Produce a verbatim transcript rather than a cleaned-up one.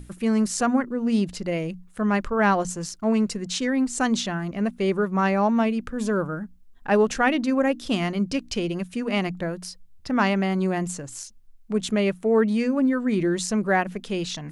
for feeling somewhat relieved today from my paralysis owing to the cheering sunshine and the favor of my almighty preserver, I will try to do what I can in dictating a few anecdotes to my amanuensis, which may afford you and your readers some gratification.